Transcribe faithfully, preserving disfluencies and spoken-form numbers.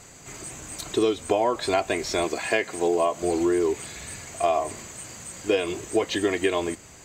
to those barks, and I think it sounds a heck of a lot more real um, than what you're going to get on these